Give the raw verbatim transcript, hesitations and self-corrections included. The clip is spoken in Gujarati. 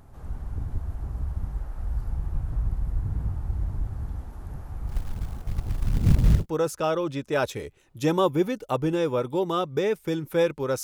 પુરસ્કારો જીત્યા છે, જેમાં વિવિધ અભિનય વર્ગોમાં બે ફિલ્મફેર પુરસ્કાર